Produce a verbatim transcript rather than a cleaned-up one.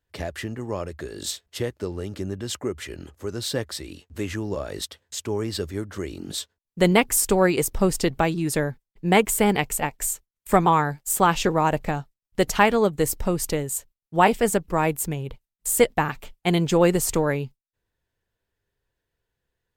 captioned eroticas. Check the link in the description for the sexy, visualized stories of your dreams. The next story is posted by user MegSanXX from r slash erotica. The title of this post is Wife as a Bridesmaid. Sit back and enjoy the story.